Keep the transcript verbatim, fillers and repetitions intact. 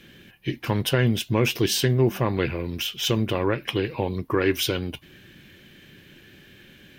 It contains mostly single-family homes, some directly on Gravesend.